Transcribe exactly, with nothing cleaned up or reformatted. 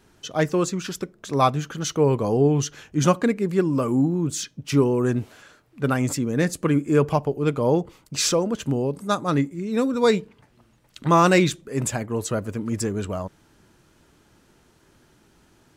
I thought he was just a lad who's going to score goals. He's not going to give you loads during the ninety minutes, but he, he'll pop up with a goal. He's so much more than that, man. He, you know, the way Mane's integral to everything we do as well.